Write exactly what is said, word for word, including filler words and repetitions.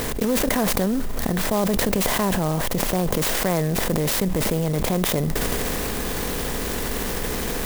It was the custom, and father took his hat off to thank his friends for their sympathy and attention.